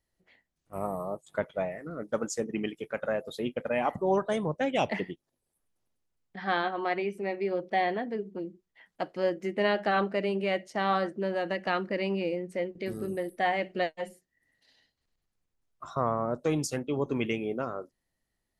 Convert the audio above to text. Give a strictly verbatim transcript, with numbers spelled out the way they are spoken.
हाँ कट रहा है ना, डबल सैलरी मिलके कट रहा है तो सही कट रहा है। आपको ओवर टाइम होता है क्या आपके भी? हाँ, हमारे इसमें भी होता है ना, बिल्कुल। अब जितना काम करेंगे अच्छा, और जितना ज्यादा काम करेंगे इंसेंटिव भी हम्म। मिलता है, प्लस। हाँ तो इंसेंटिव वो तो मिलेंगे ही ना।